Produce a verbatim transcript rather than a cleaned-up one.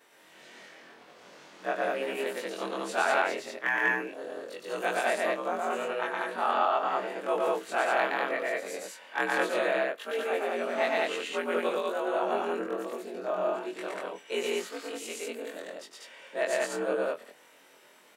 dat er weer zit zo'n size en dat wij hebben van een car, both sides and and so the twenty-five year hedge, when we look at the one hundred is pretty significant. Let's have a look.